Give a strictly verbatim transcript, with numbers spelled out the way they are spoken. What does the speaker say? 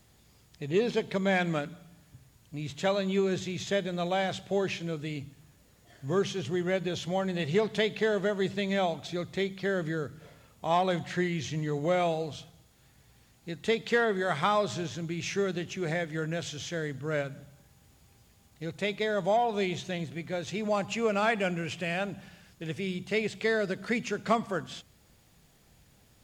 It is a commandment. And he's telling you, as he said in the last portion of the verses we read this morning, that he'll take care of everything else. He'll take care of your olive trees and your wells. He'll take care of your houses and be sure that you have your necessary bread. He'll take care of all these things because he wants you and I to understand that if he takes care of the creature comforts,